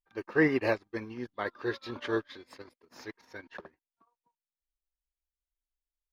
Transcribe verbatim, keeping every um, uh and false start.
The creed has been used by Christian churches since the sixth century.